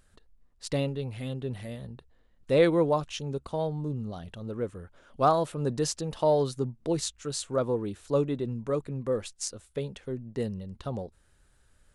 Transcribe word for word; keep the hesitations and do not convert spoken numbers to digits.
Standing hand in hand, they were watching the calm moonlight on the river, while from the distant halls the boisterous revelry floated in broken bursts of faint-heard din and tumult.